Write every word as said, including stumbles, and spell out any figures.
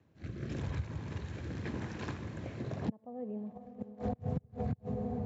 Наполовину.